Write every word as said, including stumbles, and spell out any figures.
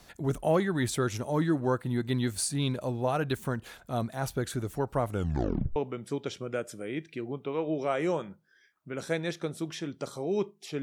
With all your research and all your work, and you again, you've seen a lot of different um, aspects of the for-profit. באמצעות השמדה צבאית, כי ארגון טרור הוא רעיון, ולכן יש כאן סוג של תחרות של